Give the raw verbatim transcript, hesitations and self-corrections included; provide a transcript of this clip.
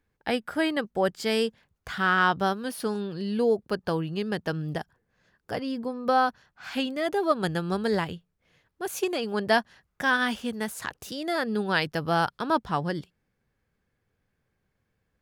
ꯑꯩꯈꯣꯏꯅ ꯄꯣꯠ ꯆꯩ ꯊꯥꯕ ꯑꯃꯁꯨꯡ ꯂꯣꯛꯄ ꯇꯧꯔꯤꯉꯩ ꯃꯇꯝꯗ ꯀꯔꯤꯒꯨꯝꯕ ꯍꯩꯅꯗꯕ ꯃꯅꯝ ꯑꯃ ꯂꯥꯛꯏ, ꯃꯁꯤꯅ ꯑꯩꯉꯣꯟꯗ ꯀꯥ ꯍꯦꯟꯅ ꯁꯥꯊꯤꯅ ꯅꯨꯡꯉꯥꯏꯇꯕ ꯑꯃ ꯐꯥꯎꯍꯜꯂꯤ꯫